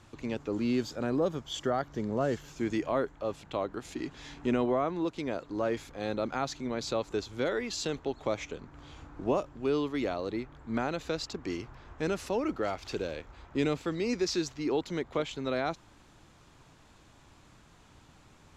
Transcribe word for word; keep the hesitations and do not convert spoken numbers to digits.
looking at the leaves, and I love abstracting life through the art of photography. You know, where I'm looking at life and I'm asking myself this very simple question: what will reality manifest to be in a photograph today? You know, for me, this is the ultimate question that I ask